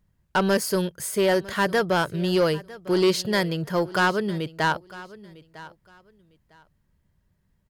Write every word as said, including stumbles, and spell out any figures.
ꯑꯃꯁꯨꯡ ꯁꯦꯜ ꯊꯥꯗꯕ ꯃꯤꯑꯣꯏ ꯄꯨꯂꯤꯁꯅ ꯅꯤꯡꯊꯧꯀꯥꯕ ꯅꯨꯃꯤꯠꯇ